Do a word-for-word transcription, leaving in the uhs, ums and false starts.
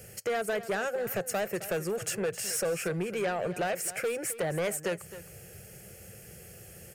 der seit Jahren verzweifelt versucht, mit Social Media und Livestreams der nächste